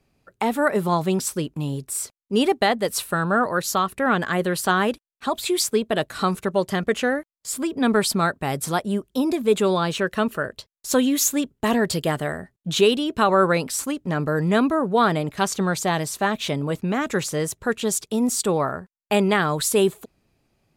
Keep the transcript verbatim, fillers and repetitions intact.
Ever-evolving sleep needs. Need a bed that's firmer or softer on either side? Helps you sleep at a comfortable temperature? Sleep Number smart beds let you individualize your comfort, so you sleep better together. J D Power ranks Sleep Number number one in customer satisfaction with mattresses purchased in-store. And now save